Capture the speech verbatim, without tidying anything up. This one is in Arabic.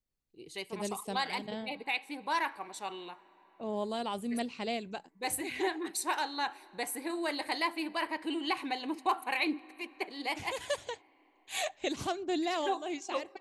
شايفه ما كده شاء لسه الله القلب الجاي معانا. بتاعك فيه بركه ما شاء الله. اه والله العظيم ما بس الحلال بقى. بس ما شاء الله، بس هو اللي خلاها فيه بركه كيلو اللحمه اللي متوفر عندك في الثلاجه. الحمد لله والله مش عارفة